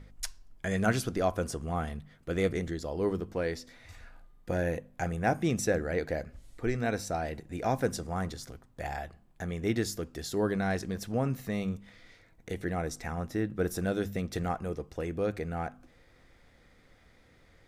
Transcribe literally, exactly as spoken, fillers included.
And then not just with the offensive line, but they have injuries all over the place. But, I mean, that being said, right, okay, putting that aside, the offensive line just looked bad. I mean, they just look disorganized. I mean, it's one thing if you're not as talented, but it's another thing to not know the playbook and not